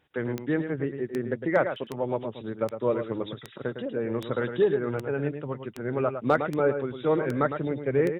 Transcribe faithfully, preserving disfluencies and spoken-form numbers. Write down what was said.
pendientes de, de investigar. Nosotros vamos a facilitar toda la información que se requiere y no se requiere de un ordenamiento porque tenemos la máxima disposición, el máximo interés